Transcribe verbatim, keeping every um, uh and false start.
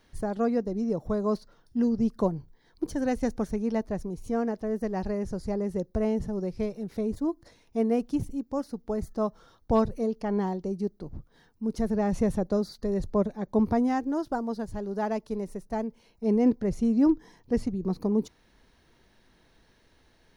desarrollo de videojuegos Ludicon. Muchas gracias por seguir la transmisión a través de las redes sociales de Prensa U D G en Facebook, en X y por supuesto por el canal de YouTube. Muchas gracias a todos ustedes por acompañarnos. Vamos a saludar a quienes están en el Presidium. Recibimos con mucho